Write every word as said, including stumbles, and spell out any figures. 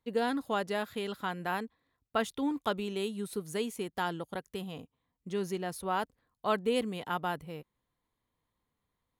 چگان خواجہ خیل خاندان پشتون قبیلے یوسفزئی سے تعلق رکھتے ہیں جو ضلع سوات اور دیر میں آباد ہے۔